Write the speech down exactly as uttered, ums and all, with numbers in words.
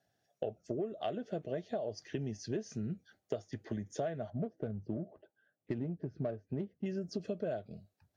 Obwohl alle Verbrecher aus Krimis wissen, dass die Polizei nach Mustern sucht, gelingt es meist nicht, diese zu verbergen.